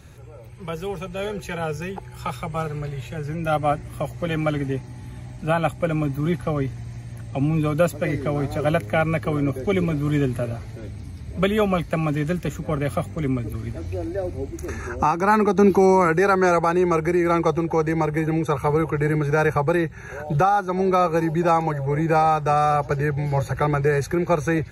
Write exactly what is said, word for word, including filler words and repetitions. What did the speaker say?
بزور ته دا ویم چې راځئ ښه خبر ملیشیا زنده‌باد ښه ښکلی ملک دی ځان له خپله مزدوري کوئ او مونځ اودس پکې کوئ چې غلط کار نه کوئ نو ښکلې مزدوري دلته ده بل یو ملک ته مه ځئ دلته شکر دی ښه ښکلې مزدوري ده ګرانو کتونکو ډېره مهرباني ملګري ګرانو کتونکو دې ملګري زموږ سره خبرې وکړې ډېرې مزیدارې خبرې دا زموږ غریبي ده مجبوري ده دا په دې موټرسایکل باندې آیسکریم خرڅوي